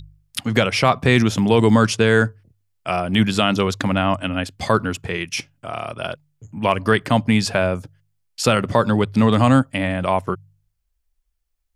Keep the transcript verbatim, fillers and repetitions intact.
We've got a shop page with some logo merch there. Uh, new designs always coming out, and a nice partners page uh, that a lot of great companies have decided to partner with the Northern Hunter and offer